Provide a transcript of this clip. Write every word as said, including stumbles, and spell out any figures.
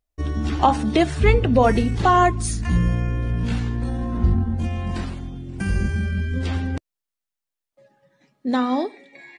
of different body parts. Now